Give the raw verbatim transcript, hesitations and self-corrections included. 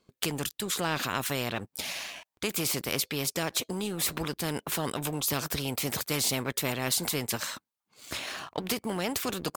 kindertoeslagenaffaire. Dit is het S B S Dutch nieuwsbulletin van woensdag drieëntwintig december tweeduizend twintig. Op dit moment worden de